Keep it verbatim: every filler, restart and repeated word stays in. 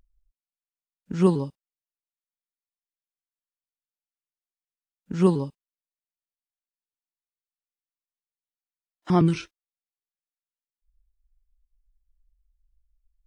rulo, rulo, hamur,